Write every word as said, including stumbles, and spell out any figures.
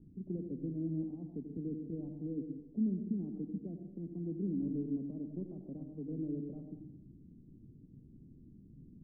Circulă pe D N unu A, S C V C A Ploiești. Cu mențiunea că acestea sunt de drum. În orele următoare pot apărea probleme de trafic